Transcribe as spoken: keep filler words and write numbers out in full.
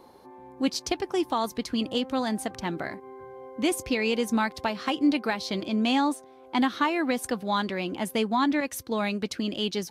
which typically falls between April and September. This period is marked by heightened aggression in males and a higher risk of wandering as they wander exploring between ages